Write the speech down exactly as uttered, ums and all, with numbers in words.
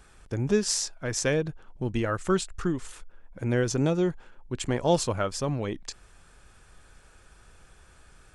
Then this, I said, will be our first proof, and there is another which may also have some weight.